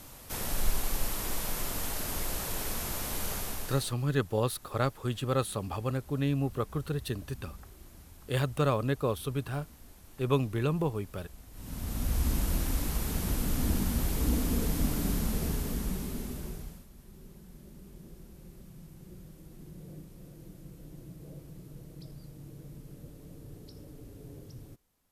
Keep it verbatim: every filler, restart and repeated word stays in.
ଯାତ୍ରା ସମୟରେ ବସ୍ ଖରାପ ହୋଇଯିବାର ସମ୍ଭାବନାକୁ ନେଇ ମୁଁ ପ୍ରକୃତରେ ଚିନ୍ତିତ। ଏହା ଦ୍ୱାରା ଅନେକ ଅସୁବିଧା ଏବଂ ବିଳମ୍ବ ହୋଇପାରେ।